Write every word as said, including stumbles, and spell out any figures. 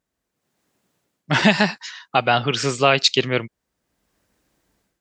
Ha, ben hırsızlığa hiç girmiyorum.